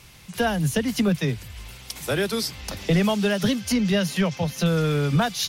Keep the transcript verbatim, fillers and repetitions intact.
Salut Timothée. Salut à tous. Et les membres de la Dream Team bien sûr pour ce match